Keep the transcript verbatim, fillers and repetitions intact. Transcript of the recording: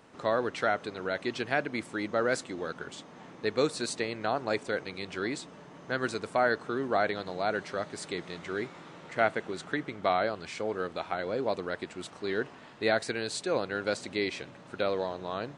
car were trapped in the wreckage and had to be freed by rescue workers. They both sustained non-life-threatening injuries. Members of the fire crew riding on the ladder truck escaped injury. Traffic was creeping by on the shoulder of the highway while the wreckage was cleared. The accident is still under investigation. For Delaware Online,